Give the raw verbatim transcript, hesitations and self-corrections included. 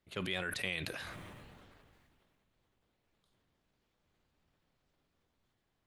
You'll be entertained.